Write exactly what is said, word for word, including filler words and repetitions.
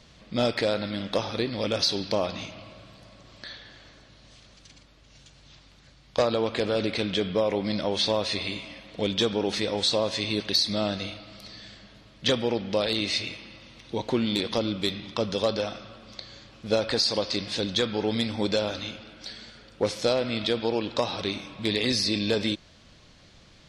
ما كان من قهر ولا سلطان. قال وكذلك الجبار من أوصافه، والجبر في أوصافه قسمان: جبر الضعيف وكل قلب قد غدا ذا كسرة فالجبر منه داني، والثاني جبر القهر بالعز الذي